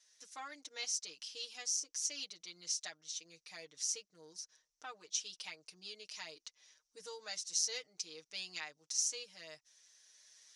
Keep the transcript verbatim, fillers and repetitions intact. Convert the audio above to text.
The foreign domestic, he has succeeded in establishing a code of signals by which he can communicate, with almost a certainty of being able to see her.